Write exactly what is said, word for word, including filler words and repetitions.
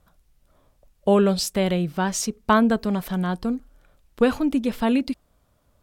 Όλον στέρεη βάση πάντα των αθανάτων που έχουν την κεφαλή του